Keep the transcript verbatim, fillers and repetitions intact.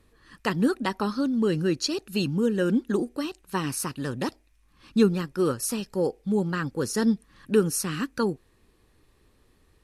Cả nước đã có hơn mười người chết vì mưa lớn, lũ quét và sạt lở đất. Nhiều nhà cửa, xe cộ, mùa màng của dân, đường xá, cầu